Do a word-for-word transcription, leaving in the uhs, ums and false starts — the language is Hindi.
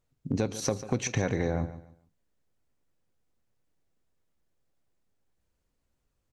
जब सब कुछ ठहर गया।